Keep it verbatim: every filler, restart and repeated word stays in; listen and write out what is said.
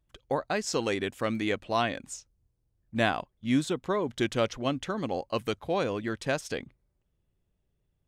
or isolated from the appliance. Now, use a probe to touch one terminal of the coil you're testing.